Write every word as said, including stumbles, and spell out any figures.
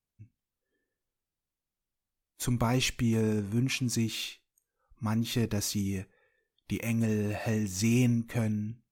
Zum Beispiel wünschen sich manche, dass sie die Engel hell sehen können,